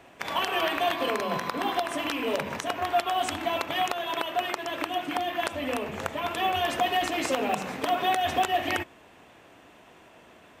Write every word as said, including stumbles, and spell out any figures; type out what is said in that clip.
Arriba el Microno, lo ha conseguido. Se ha proclamado su campeona de la Maratón Internacional Ciudad de Castellón. Campeona de España de seis horas. Campeona de España de cien.